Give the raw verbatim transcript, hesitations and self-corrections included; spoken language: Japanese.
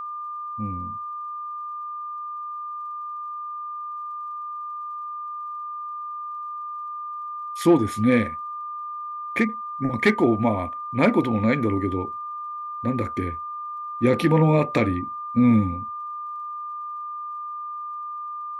うん。そうですね。け、まあ、結構、まあ、ないこともないんだろうけど、なんだっけ。焼き物があったり、うん。